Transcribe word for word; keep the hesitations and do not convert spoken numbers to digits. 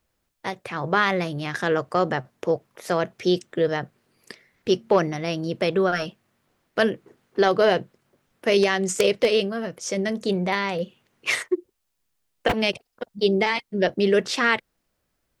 อ่ะแถวบ้านอะไรเงี้ยค่ะแล้วก็แบบพกซอสพริกหรือแบบพริกป่นอะไรอย่างนี้ไปด้วยก็เราก็แบบพยายามเซฟตัวเองว่าแบบฉันต้องกินได้ทำไงก็กินได้แบบมีรสชาติ